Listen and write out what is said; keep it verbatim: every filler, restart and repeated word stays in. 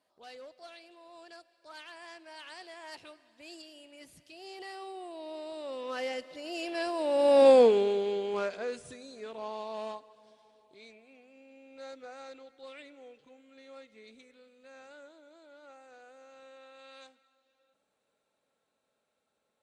ويطعمون الطعام على حبه مسكينا ويتيما وأسيرا إنما نطعمكم لوجه الله